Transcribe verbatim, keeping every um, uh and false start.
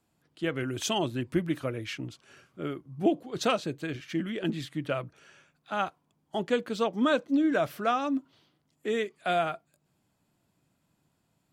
qui avait le sens des public relations, euh, beaucoup, ça c'était chez lui indiscutable, a en quelque sorte maintenu la flamme et a